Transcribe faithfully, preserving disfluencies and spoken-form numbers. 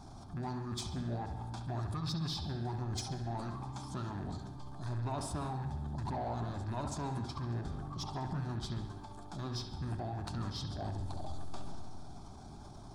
whether it's for my business or whether it's for my family. I have not found a God, I have not found a tool as comprehensive as the Obamacare survival guide.